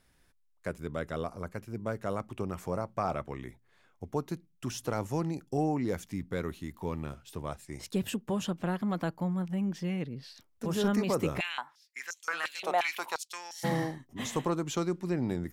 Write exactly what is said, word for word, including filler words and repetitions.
κάτι δεν πάει καλά, αλλά κάτι δεν πάει καλά που τον αφορά πάρα πολύ. Οπότε του στραβώνει όλη αυτή η υπέροχη εικόνα στο βαθύ. Σκέψου πόσα πράγματα ακόμα δεν ξέρεις. Δεν πόσα μυστικά. Είδα το ένα και το τρίτο και αυτό στο πρώτο επεισόδιο που δεν είναι